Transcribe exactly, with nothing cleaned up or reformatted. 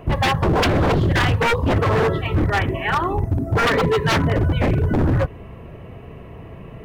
And that's the question. Should I go get the oil change right now? Or is it not that serious?